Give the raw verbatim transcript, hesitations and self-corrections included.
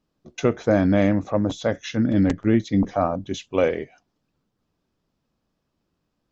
took their name from a section in a greeting card display.